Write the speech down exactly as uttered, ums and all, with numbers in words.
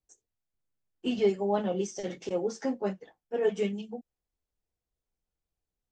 Y yo digo, bueno, listo, el que busca encuentra, pero yo en ningún